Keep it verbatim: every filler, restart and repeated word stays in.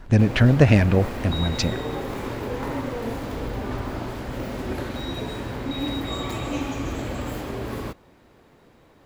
Then it turned the handle and went in.